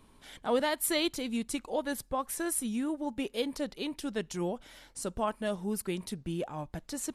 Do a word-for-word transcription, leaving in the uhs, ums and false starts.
Now, with that said, if you tick all these boxes, you will be entered into the draw. So, partner, who's going to be our participant?